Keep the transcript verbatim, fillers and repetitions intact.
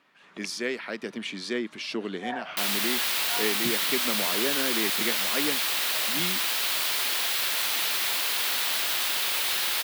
ازاي حياتي هتمشي ازاي في الشغل هنا، هعمل ايه، آه ليا خدمه معينه، ليا اتجاه معين. دي